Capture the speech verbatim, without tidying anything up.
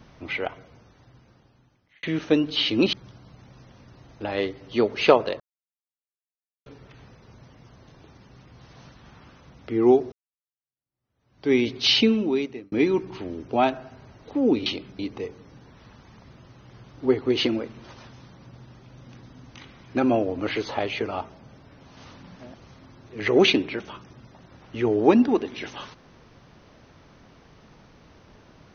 同时啊，区分情形，来有效的，比如对轻微的没有主观故意性的违规行为，那么我们是采取了柔性执法、有温度的执法。